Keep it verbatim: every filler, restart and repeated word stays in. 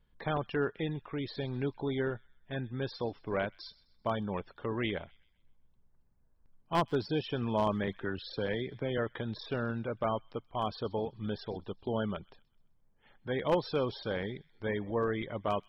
counter increasing nuclear and missile threats by North Korea. Opposition lawmakers say they are concerned about the possible missile deployment. They also say they worry about